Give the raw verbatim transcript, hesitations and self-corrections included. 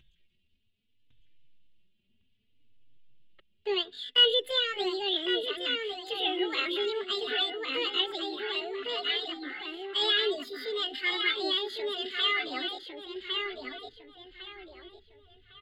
对，但是这样的一个人，你想想，就是如果要是用 A I， 对，而且以人对 A I 的话 ，A I 你去训练它的话 ，A I 首先它要了解，首先它要了解，首先它要了解，首先它要。